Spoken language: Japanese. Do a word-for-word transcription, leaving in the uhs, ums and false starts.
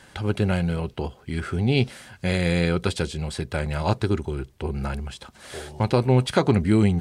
食べてないのよというふうに、えー、私たちの世帯に上がってくることになりました。またあの近くの病院